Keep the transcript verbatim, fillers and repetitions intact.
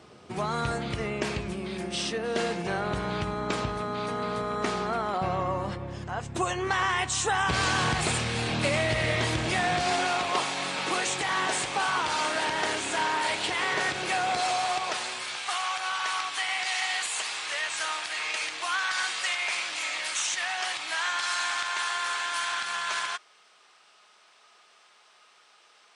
One thing you should know, I've put my trust in you, pushed as far as I can go. For all this, there's only one thing you should know.